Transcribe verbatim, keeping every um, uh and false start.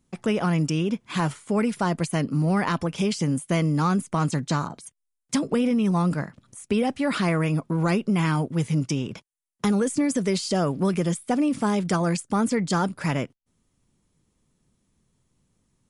directly on Indeed have forty-five percent more applications than non-sponsored jobs. Don't wait any longer. Speed up your hiring right now with Indeed. And listeners of this show will get a seventy-five dollars sponsored job credit.